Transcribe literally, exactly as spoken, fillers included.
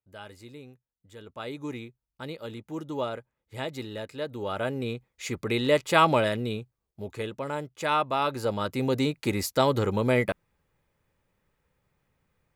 दार्जिलिंग, जलपाईगुरी आनी अलीपुरदुआर ह्या जिल्ह्यांतल्या दुअरांनी शिंपडिल्ल्या च्या मळ्यांनी मुखेलपणान च्या बाग जमातींमदीं किरिस्तांव धर्म मेळटा.